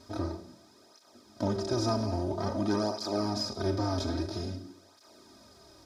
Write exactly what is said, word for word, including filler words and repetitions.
Pojďte za mnou a udělám z vás rybáře lidí.